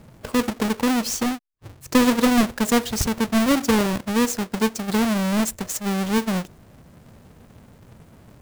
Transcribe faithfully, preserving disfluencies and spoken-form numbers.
подходят далеко не все. В то же время, отказавшись от одного дела, вы освободите время и место в своей жизни